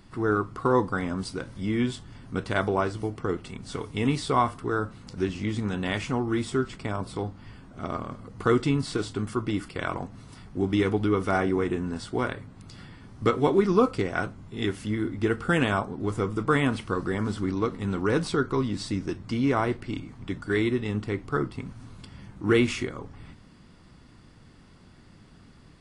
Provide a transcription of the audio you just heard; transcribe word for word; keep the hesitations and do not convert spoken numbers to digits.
software programs that use metabolizable proteins. So any software that is using the National Research Council uh, protein system for beef cattle will be able to evaluate it in this way. But what we look at, if you get a printout with of the BRANDS program, is we look in the red circle, you see the D I P, degraded intake protein ratio.